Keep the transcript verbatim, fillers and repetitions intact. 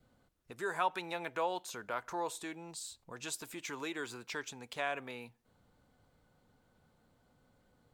If you're helping young adults or doctoral students or just the future leaders of the Church in the Academy,